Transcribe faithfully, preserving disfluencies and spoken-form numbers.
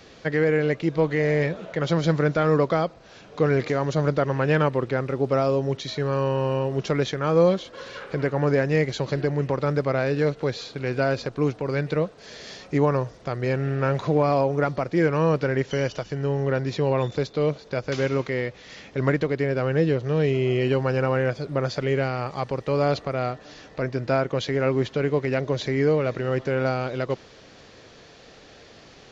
Hay que ver el equipo que, que nos hemos enfrentado en Eurocup, con el que vamos a enfrentarnos mañana, porque han recuperado muchísimo, muchos lesionados, gente como Diagne, que son gente muy importante para ellos, pues les da ese plus por dentro. Y bueno, también han jugado un gran partido, ¿no? Tenerife está haciendo un grandísimo baloncesto, te hace ver lo que el mérito que tienen también ellos, ¿no? Y ellos mañana van a, ir a, van a salir a, a por todas para, para intentar conseguir algo histórico que ya han conseguido, la primera victoria en la, en la Copa.